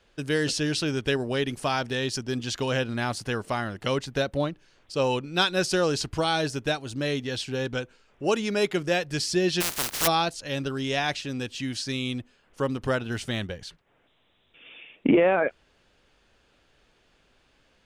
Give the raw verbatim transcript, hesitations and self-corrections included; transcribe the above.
very seriously that they were waiting five days to then just go ahead and announce that they were firing the coach at that point. So not necessarily surprised that that was made yesterday, but what do you make of that decision from Trotz and the reaction that you've seen from the Predators fan base? Yeah.